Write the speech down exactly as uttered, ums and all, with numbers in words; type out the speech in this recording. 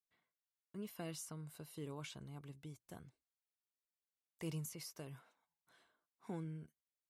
Ungefär som för fyra år sedan när jag blev biten. Det är din syster. Hon